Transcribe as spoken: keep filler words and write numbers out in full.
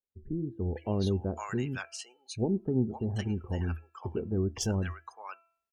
Bees or R N A vaccines, one thing that they have in common is that they're required